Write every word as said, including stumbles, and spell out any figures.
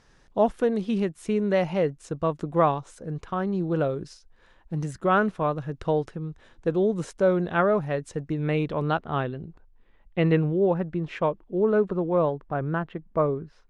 Often he had seen their heads above the grass and tiny willows, and his grandfather had told him that all the stone arrowheads had been made on that island, and in war had been shot all over the world by magic bows.